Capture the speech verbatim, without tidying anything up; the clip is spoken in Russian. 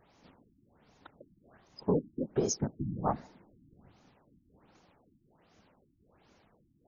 Песню.